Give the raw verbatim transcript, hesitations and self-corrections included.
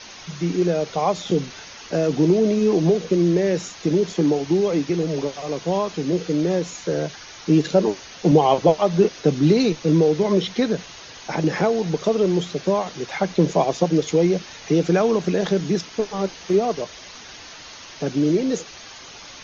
إلى تعصب جنوني، وممكن ناس تموت في الموضوع، يجي لهم غلطات، وممكن ناس يتخانقوا مع بعض. طب ليه؟ الموضوع مش كده. هنحاول بقدر المستطاع نتحكم في اعصابنا شويه. هي في الاول وفي الاخر دي صناعه رياضه. طب منين